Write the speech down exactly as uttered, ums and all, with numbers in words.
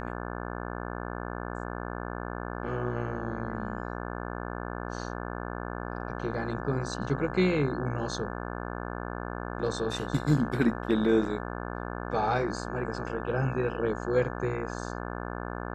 A que ganen con... Yo creo que un oso. Los osos. ¿Por qué el oso? Pa, es, marica, son re grandes, re fuertes.